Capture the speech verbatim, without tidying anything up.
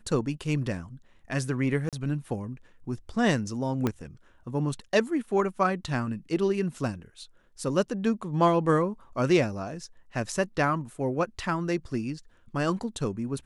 Toby came down, as the reader has been informed, with plans along with him of almost every fortified town in Italy and Flanders. So let the Duke of Marlborough, or the allies, have set down before what town they pleased, my Uncle Toby was